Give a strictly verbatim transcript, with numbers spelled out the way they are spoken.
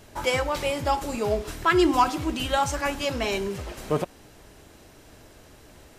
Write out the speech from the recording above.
There were based on Uyo, Pani Moki Pudilla, Sakati men.